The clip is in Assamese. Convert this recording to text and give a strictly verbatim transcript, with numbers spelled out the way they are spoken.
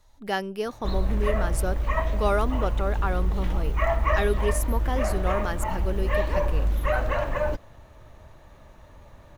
গাঙ্গেয় সমভূমিৰ মাজত গৰম বতৰ আৰম্ভ হয় আৰু গ্ৰীষ্মকাল জুনৰ মাজভাগলৈকে থাকে।